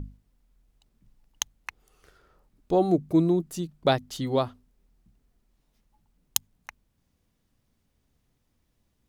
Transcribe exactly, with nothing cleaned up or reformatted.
Pomukunu tikpatchiwa.